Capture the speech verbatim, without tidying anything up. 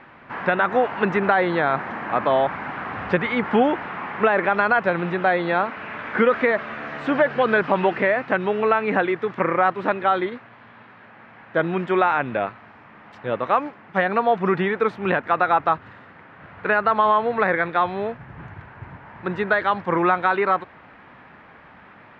dan aku mencintainya. Atau jadi ibu melahirkan anak dan mencintainya. 그렇게 수백 번을 반복해 dan mengulangi hal itu beratusan kali dan muncullah Anda. Ya toh, kamu bayangin mau bunuh diri terus melihat kata-kata ternyata mamamu melahirkan kamu, mencintai kamu berulang kali ratu